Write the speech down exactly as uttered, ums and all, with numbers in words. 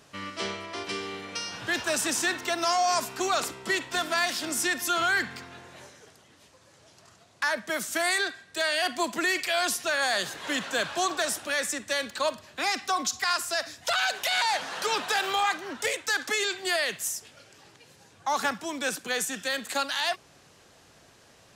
Bitte, Sie sind genau auf Kurs. Bitte weichen Sie zurück. Ein Befehl der Republik Österreich, bitte. Bundespräsident kommt, Rettungsgasse. Danke! Guten Morgen, bitte bilden jetzt. Auch ein Bundespräsident kann ein...